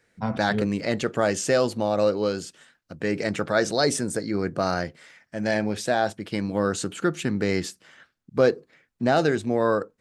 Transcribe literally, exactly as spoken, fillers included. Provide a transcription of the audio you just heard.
Absolutely. Back in the enterprise sales model, it was a big enterprise license that you would buy. And then with SaaS became more subscription based. But now there's more